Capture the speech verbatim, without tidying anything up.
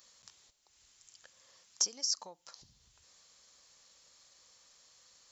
телескоп